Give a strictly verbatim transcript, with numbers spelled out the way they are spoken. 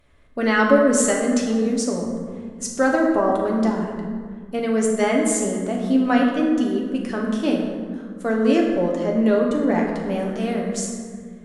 When Albert was seventeen years old, his brother Baldwin died, and it was then seen that he might indeed become king, for Leopold had no direct male heirs.